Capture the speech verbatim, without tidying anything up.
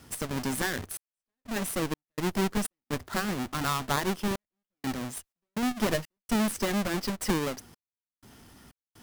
Soul Desserts. By saving thirty-three percent with Prime on all body care and candles, you get a fifteen stem bunch of tulips.